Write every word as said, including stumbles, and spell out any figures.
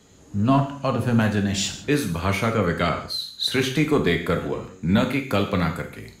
not out of imagination. इस भाषा का विकास सृष्टि को देखकर हुआ, न कि कल्पना करके।